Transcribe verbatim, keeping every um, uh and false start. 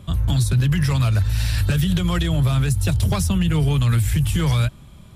en ce début de journal. La ville de Mauléon va investir trois cent mille euros dans le futur